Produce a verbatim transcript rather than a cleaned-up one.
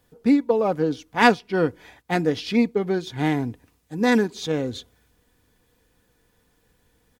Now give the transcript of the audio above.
people of his pasture and the sheep of his hand. And then it says,